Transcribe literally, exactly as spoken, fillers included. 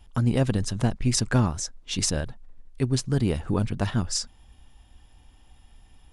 "On the evidence of that piece of gauze," she said. "It was Lydia who entered the house."